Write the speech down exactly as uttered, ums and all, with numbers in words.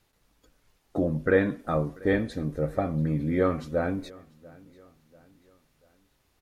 Comprèn el temps entre fa milions d'anys i ara.